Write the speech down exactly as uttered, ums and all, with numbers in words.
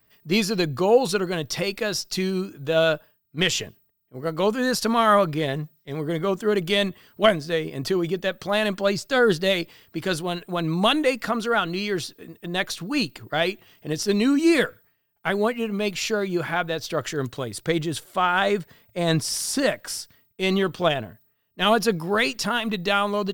These are the goals that are going to take us to the mission. And we're going to go through this tomorrow again, and we're going to go through it again Wednesday until we get that plan in place Thursday, because when, when Monday comes around, New Year's next week, right, and it's the new year, I want you to make sure you have that structure in place. Pages five and six in your planner. Now, it's a great time to download the